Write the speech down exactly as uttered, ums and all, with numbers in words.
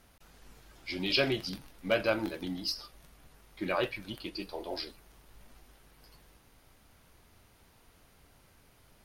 Je n'ai jamais dit, madame la ministre, que la République était en danger.